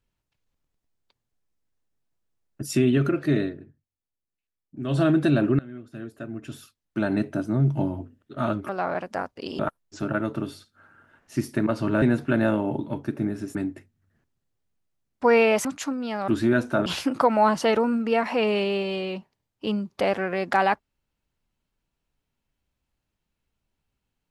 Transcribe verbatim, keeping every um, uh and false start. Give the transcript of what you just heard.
Sí, yo creo que no solamente en la Luna, a mí me gustaría visitar muchos planetas, ¿no? O a La verdad. Y explorar otros sistemas solares. ¿Tienes planeado o, o qué tienes en mente? pues mucho miedo, Inclusive hasta como hacer un viaje intergaláctico.